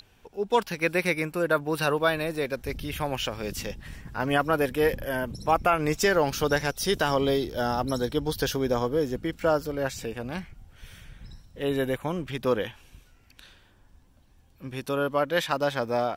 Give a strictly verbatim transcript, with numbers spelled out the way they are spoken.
উপর থেকে দেখে কিন্তু এটা বোঝার উপায় নেই যে এটাতে কি সমস্যা হয়েছে। আমি আপনাদেরকে পাতার নিচের অংশ দেখাচ্ছি, তাহলেই আপনাদেরকে বুঝতে সুবিধা হবে। এই যে পিঁপড়া চলে আসছে এখানে, এই যে দেখুন ভিতরে ভিতরের পার্টে সাদা সাদা